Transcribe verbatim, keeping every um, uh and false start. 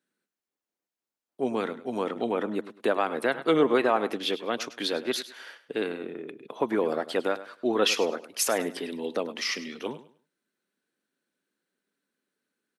Umarım, umarım, umarım yapıp devam eder. Ömür boyu devam edebilecek olan çok güzel bir e, hobi olarak ya da uğraşı olarak, ikisi aynı kelime oldu ama düşünüyorum.